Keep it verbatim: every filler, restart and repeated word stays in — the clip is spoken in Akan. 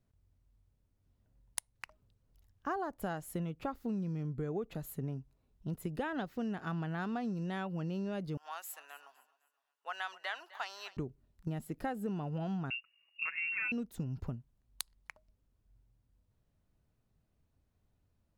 Alata senetwafo nyimembre wo twasene nti Ghana fo na amanama nyina wonenyo agye hon sene no wonam dan kwan do nya sika zema hon ma no tumpon